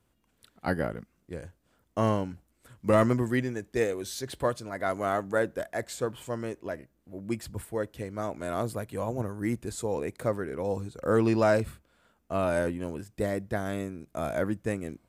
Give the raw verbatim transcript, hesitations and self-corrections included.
I got it. Yeah. Um, but I remember reading it there. It was six parts, and like I when I read the excerpts from it, like weeks before it came out, man, I was like, yo, I want to read this all. They covered it all, his early life, uh, you know, his dad dying, uh, everything, and